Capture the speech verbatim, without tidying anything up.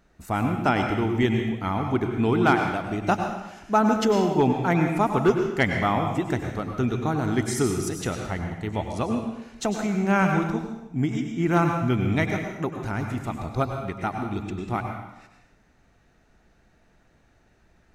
Phán tài thủ đô Viên của Áo vừa được nối lại đã bế tắc. Ba nước châu Âu gồm Anh, Pháp và Đức cảnh báo viễn cảnh thỏa thuận từng được coi là lịch sử sẽ trở thành một cái vỏ rỗng, trong khi Nga hối thúc Mỹ, Iran ngừng ngay các động thái vi phạm thỏa thuận để tạo động lực cho đối thoại.